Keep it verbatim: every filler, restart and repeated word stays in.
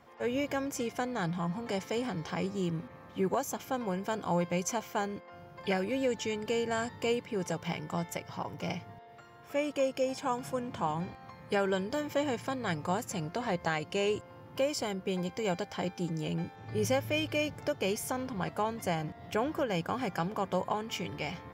對於今次芬蘭航空嘅飛行體驗，如果十分滿分，我會俾七分。由於要轉機啦，機票就平過直航嘅。飛機機艙寬敞，由倫敦飛去芬蘭嗰一程都係大機，機上邊亦都有得睇電影，而且飛機都幾新同埋乾淨，總括嚟講係感覺到安全嘅。